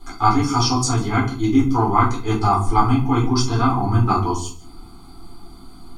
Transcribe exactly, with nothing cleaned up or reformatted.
Harri-jasotzaileak hiri probak eta flamenkoa ikustera omen datoz.